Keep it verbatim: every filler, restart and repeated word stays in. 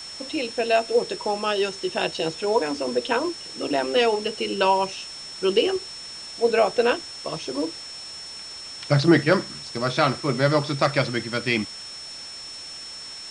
får tillfälle att återkomma just i färdtjänstfrågan som bekant. Då lämnar jag ordet till Lars Brodén, Moderaterna. Varsågod. Tack så mycket. Det ska vara kärnfullt. Men jag vill också tacka så mycket för att Tim